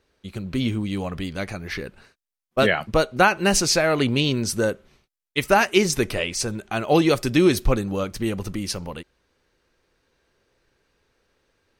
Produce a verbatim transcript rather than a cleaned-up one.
you can be who you want to be, that kind of shit. But yeah. but that necessarily means that if that is the case, and, and all you have to do is put in work to be able to be somebody,